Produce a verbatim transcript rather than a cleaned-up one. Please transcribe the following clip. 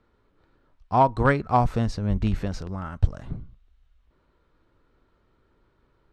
All great offensive and defensive line play.